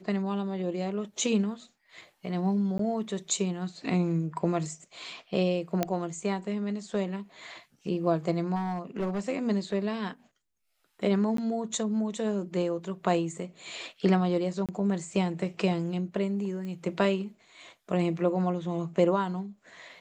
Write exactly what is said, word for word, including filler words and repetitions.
tenemos a la mayoría de los chinos, tenemos muchos chinos en comerci- eh, como comerciantes en Venezuela. Igual tenemos, lo que pasa es que en Venezuela tenemos muchos, muchos de otros países y la mayoría son comerciantes que han emprendido en este país, por ejemplo, como lo son los peruanos.